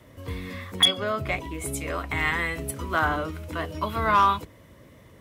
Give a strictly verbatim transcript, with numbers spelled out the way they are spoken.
I will get used to and love, but overall